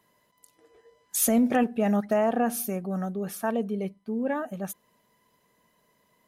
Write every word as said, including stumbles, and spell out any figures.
Sempre al piano terra seguono due sale di lettura e la